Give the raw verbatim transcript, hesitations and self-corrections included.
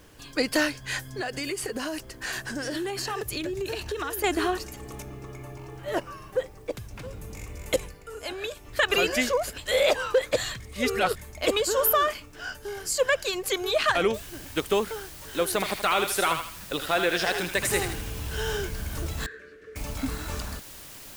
ميتاي نادي لي سيدهارت. ليش عم تقولي لي احكي مع سيدهارت؟ امي خبريني شوف. يسلخ امي شو صار؟ شو بكي انت منيحه؟ الو دكتور لو سمحت تعال بسرعه، الخاله رجعت انتكسه.